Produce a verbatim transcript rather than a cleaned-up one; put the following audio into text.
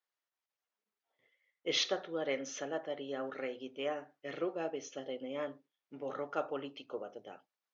Estatuaren salatari aurre egitea errugabe zarenean borroka politiko bat da.